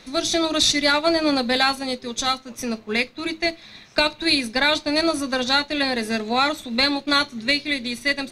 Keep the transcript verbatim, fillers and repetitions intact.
Вършено разширяване на набелязаните участъци на колекторите, както и изграждане на задържателен резервоар с обем от над две хиляди и седемстотин